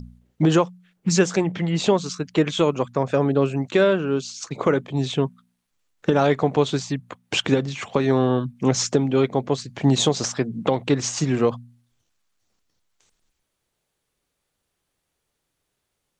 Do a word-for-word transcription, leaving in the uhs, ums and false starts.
Mais genre, si ça serait une punition, ce serait de quelle sorte? Genre, t'es enfermé dans une cage, euh, ce serait quoi la punition? Et la récompense aussi, p- parce qu'il a dit, je croyais en un système de récompense et de punition, ça serait dans quel style, genre?